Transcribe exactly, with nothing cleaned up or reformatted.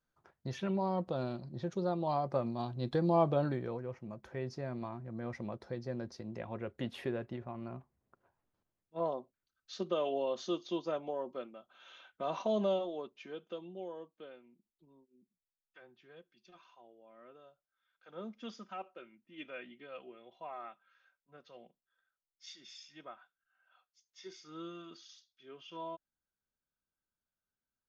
你是墨尔本，你是住在墨尔本吗？你对墨尔本旅游有什么推荐吗？有没有什么推荐的景点或者必去的地方呢？哦，是的，我是住在墨尔本的。然后呢，我觉得墨尔本，嗯，感觉比较好玩儿的，可能就是它本地的一个文化那种气息吧。其实是，比如说。